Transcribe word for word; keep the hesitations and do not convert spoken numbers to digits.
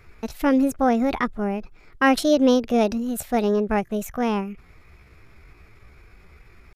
From his boyhood upward, Archie had made good his footing in Berkeley Square.